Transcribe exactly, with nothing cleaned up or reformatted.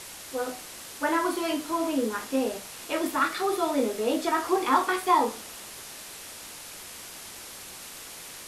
Well, when I was doing Pauline that day, it was like I was all in a rage and I couldn't help myself.